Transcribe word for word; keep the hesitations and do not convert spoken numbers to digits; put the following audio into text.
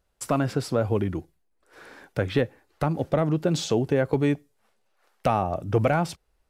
stane se svého lidu. Takže tam opravdu ten soud je jakoby ta dobrá